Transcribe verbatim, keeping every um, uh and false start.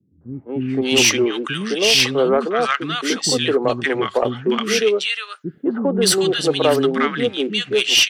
Еще не уклюжий, но разогнавшись, легко перемахнул упавшее дерево и сходу изменив направление бегающий